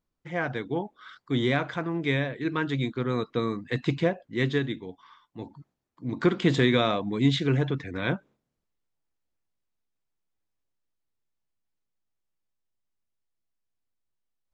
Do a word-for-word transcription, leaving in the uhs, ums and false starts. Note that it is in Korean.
해야 되고 그 예약하는 게 일반적인 그런 어떤 에티켓 예절이고 뭐, 뭐 그렇게 저희가 뭐 인식을 해도 되나요?